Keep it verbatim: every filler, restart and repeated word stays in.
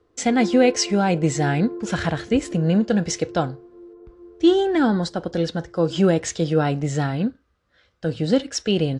σε ένα γιου εξ γιου άι design που θα χαραχτεί στη μνήμη των επισκεπτών. Τι είναι όμως το αποτελεσματικό γιου εξ και γιου άι design? Το User Experience